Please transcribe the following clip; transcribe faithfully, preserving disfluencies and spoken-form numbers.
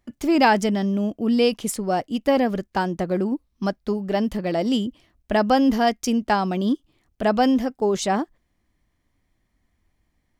ಪೃಥ್ವಿರಾಜನನ್ನು ಉಲ್ಲೇಖಿಸುವ ಇತರ ವೃತ್ತಾಂತಗಳು ಮತ್ತು ಗ್ರಂಥಗಳಲ್ಲಿ ಪ್ರಬಂಧ-ಚಿಂತಾಮಣಿ, ಪ್ರಬಂಧ ಕೋಶ,